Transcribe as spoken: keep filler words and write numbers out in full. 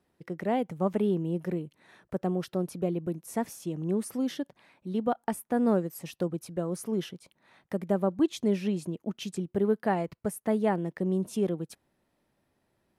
играет во время игры, потому что он тебя либо совсем не услышит, либо остановится, чтобы тебя услышать. Когда в обычной жизни учитель привыкает постоянно комментировать